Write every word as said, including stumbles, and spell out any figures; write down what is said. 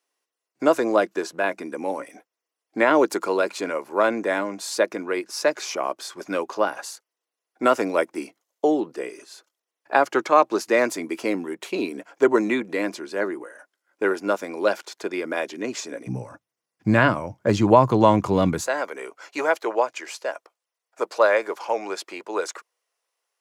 Nothing like this back in Des Moines. Now it's a collection of run-down, second-rate sex shops with no class. Nothing like the old days. After topless dancing became routine, there were nude dancers everywhere. There is nothing left to the imagination anymore. Now, as you walk along Columbus Avenue, you have to watch your step. The plague of homeless people has